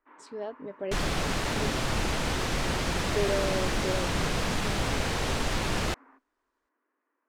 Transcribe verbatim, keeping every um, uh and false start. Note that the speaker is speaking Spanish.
Ciudad me parece pero pero